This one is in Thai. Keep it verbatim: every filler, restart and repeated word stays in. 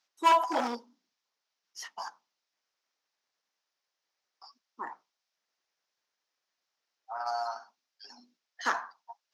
ควบคุม ใช่ ค่ะ ค่ะ